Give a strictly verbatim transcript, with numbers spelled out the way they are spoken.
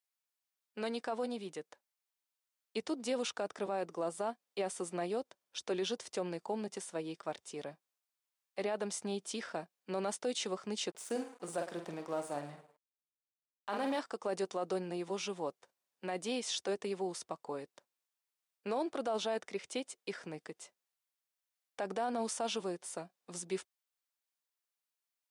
но никого не видит. И тут девушка открывает глаза и осознает, что лежит в темной комнате своей квартиры. Рядом с ней тихо, но настойчиво хнычет сын с закрытыми глазами. Она мягко кладет ладонь на его живот, надеясь, что это его успокоит. Но он продолжает кряхтеть и хныкать. Тогда она усаживается, взбив